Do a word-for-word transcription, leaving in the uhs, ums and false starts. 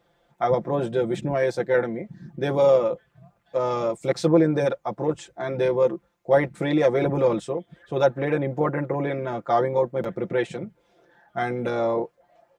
I've approached uh, Vishnu I A S Academy. They were uh, flexible in their approach and they were quite freely available also. So that played an important role in uh, carving out my preparation. And uh,